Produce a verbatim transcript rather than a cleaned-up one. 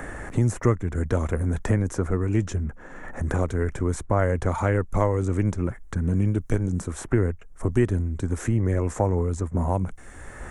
He instructed her daughter in the tenets of her religion, and taught her to aspire to higher powers of intellect and an independence of spirit forbidden to the female followers of Muhammad.